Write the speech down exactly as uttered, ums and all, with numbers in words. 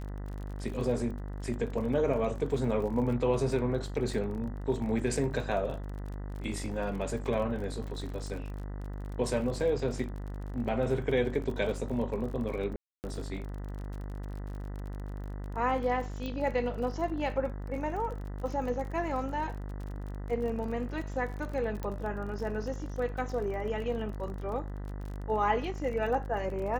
Sí, o sea, si, si te ponen a grabarte, pues en algún momento vas a hacer una expresión pues muy desencajada. Y si nada más se clavan en eso, pues sí va a ser. O sea, no sé, o sea, si van a hacer creer que tu cara está como de forma cuando realmente no es así. Ah, ya, sí, fíjate, no, no sabía, pero primero, o sea, me saca de onda en el momento exacto que lo encontraron. O sea, no sé si fue casualidad y alguien lo encontró o alguien se dio a la tarea